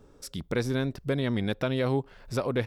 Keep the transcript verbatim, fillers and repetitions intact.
Izraelský prezident Benjamin Netanjahu za odehrávání